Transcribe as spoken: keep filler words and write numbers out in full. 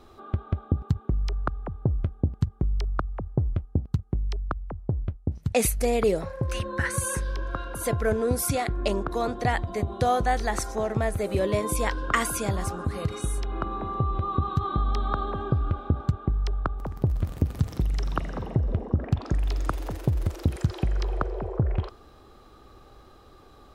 Estereotipas. Se pronuncia en contra de todas las formas de violencia hacia las mujeres.